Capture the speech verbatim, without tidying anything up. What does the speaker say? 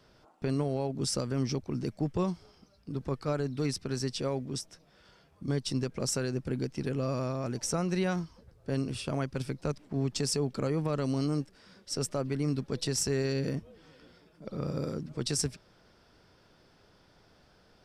Pe nouă august avem jocul de cupă, după care doisprezece august meci în deplasare de pregătire la Alexandria și am mai perfectat cu C S U Craiova, rămânând să stabilim după ce se, după ce se